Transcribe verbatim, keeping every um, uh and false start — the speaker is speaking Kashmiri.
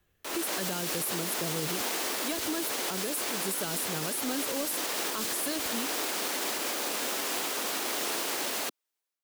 أکِس عدالتس منٛز گوٲہی یتھ منٛز اگست زٕ ساس نوَس منٛز اوس اکھ سٲتھی